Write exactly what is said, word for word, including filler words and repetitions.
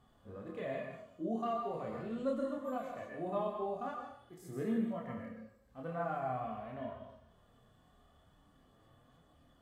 ಅದಕ್ಕೆ ಊಹಾಪೋಹ ಎಲ್ಲದರಲ್ಲೂ ಕೂಡ ಅಷ್ಟೇ. ಊಹಾಪೋಹ ಇಟ್ಸ್ ವೆರಿ ಇಂಪಾರ್ಟೆಂಟ್. ಅದನ್ನು ಏನೋ